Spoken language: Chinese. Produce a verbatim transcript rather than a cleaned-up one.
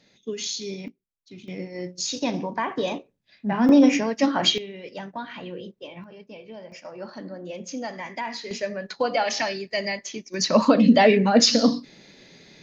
宿是就是七点多八点，然后那个时候正好是阳光还有一点，然后有点热的时候，有很多年轻的男大学生们脱掉上衣在那踢足球或者打羽毛球。